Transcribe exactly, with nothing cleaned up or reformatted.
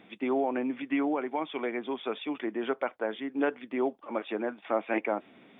vidéo. On a une vidéo, allez voir sur les réseaux sociaux, je l'ai déjà partagé, notre vidéo promotionnelle du cent cinquante.